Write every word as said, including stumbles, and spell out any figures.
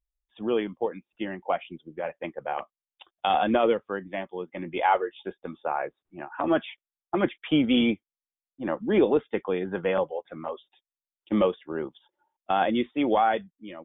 some really important steering questions we've got to think about. Uh, another, for example, is going to be average system size. You know, how much how much P V, you know, realistically is available to most to most roofs. Uh, and you see wide, you know,